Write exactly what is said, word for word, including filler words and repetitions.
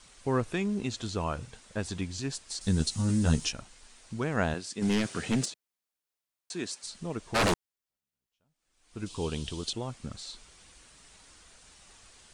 For a thing is desired as it exists in its own nature, whereas in the apprehensive it exists not according to its nature, but according to its likeness.